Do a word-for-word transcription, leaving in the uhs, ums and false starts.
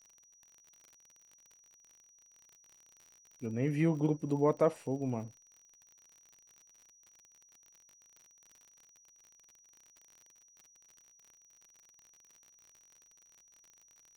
Eu nem vi o grupo do Botafogo, mano.